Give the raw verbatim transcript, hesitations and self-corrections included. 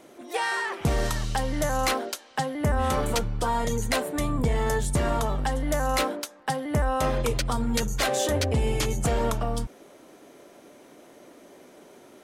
Yeah. Алло, алло, твой парень вновь меня ждет. Алло, алло, и он мне больше идет.